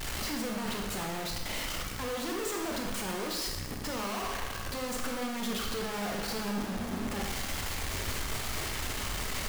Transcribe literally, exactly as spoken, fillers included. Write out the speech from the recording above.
czy zobaczyć całość. Ale żeby zobaczyć całość, to to jest kolejna rzecz, która, która tak